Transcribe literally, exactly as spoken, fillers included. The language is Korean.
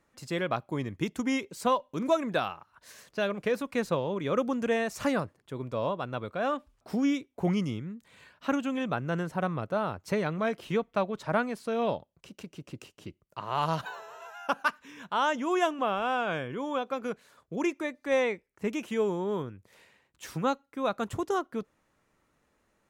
디제이를 맡고 있는 비투비 서은광입니다. 자, 그럼 계속해서 우리 여러분들의 사연 조금 더 만나볼까요? 구이공이 님, 하루 종일 만나는 사람마다 제 양말 귀엽다고 자랑했어요. 킥킥킥킥킥. 아, 아, 요 양말, 요 약간 그 오리꾀꾀 되게 귀여운 중학교, 약간 초등학교